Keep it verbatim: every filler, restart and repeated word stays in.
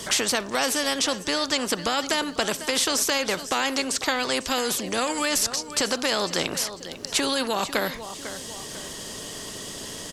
Structures have residential buildings above them, but officials say their findings currently pose no risks to the buildings. Julie Walker.